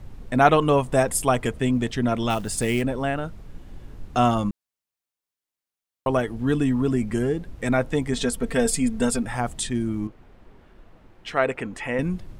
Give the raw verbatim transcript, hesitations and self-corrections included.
And I don't know if that's like a thing that you're not allowed to say in Atlanta. Um, are like really, really good. And I think it's just because he doesn't have to try to contend.